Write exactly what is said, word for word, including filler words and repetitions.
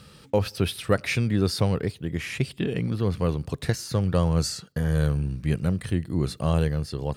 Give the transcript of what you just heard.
Obstruction, dieser Song hat echt eine Geschichte, irgendwie so. Es war so ein Protestsong damals, ähm, Vietnamkrieg, U S A, der ganze Rotz.